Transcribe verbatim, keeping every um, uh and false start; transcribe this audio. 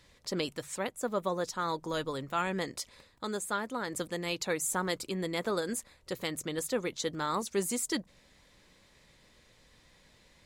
to meet the threats of a volatile global environment. On the sidelines of the NATO summit in the Netherlands, Defence Minister Richard Marles resisted